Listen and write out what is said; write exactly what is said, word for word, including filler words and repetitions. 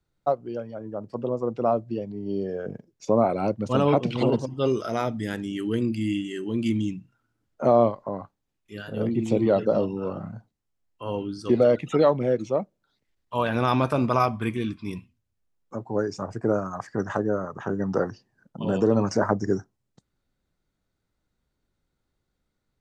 يعني يعني يعني تفضل مثلا تلعب يعني صانع العاب وانا مثلا حتى في وانا الحارس. بفضل العب يعني وينجي وينجي مين. اه اه يعني يعني اكيد وينجي مين سريع ده بقى و... بيبقى. اه بالظبط. يبقى اكيد سريع ومهاري صح؟ اه يعني انا عامه بلعب برجلي الاثنين. طب كويس، على فكره على فكره دي حاجه دي حاجه جامده قوي. اه نادرا لما تلاقي حد كده.